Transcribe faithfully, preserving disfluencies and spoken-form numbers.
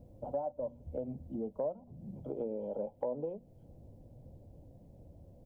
Datos en IDECON, eh, responde.